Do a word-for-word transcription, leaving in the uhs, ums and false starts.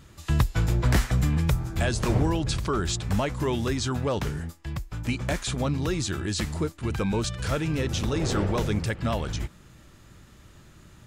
As the world's first micro-laser welder, the X one laser is equipped with the most cutting-edge laser welding technology.